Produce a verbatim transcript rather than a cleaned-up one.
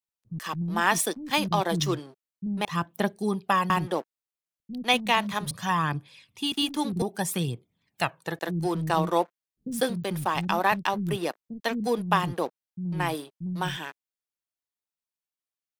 ขับม้าศึกให้อรชุนแม่ทัพตระกูลปานดกในการทำสงครามที่ที่ทุ่งบุกเกษตรกับตระกูลเการบซึ่งเป็นฝ่ายเอารัดเอาเปรียบตระกูลปานดกในมหา